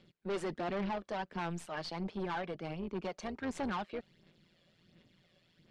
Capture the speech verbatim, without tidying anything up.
Visit betterhelp dot com slash N P R today to get ten percent off your